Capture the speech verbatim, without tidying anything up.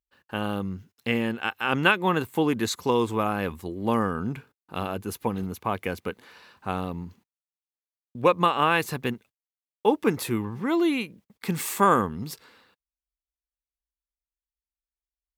Um, and I, I'm not going to fully disclose what I have learned uh, at this point in this podcast, but um, what my eyes have been open to really confirms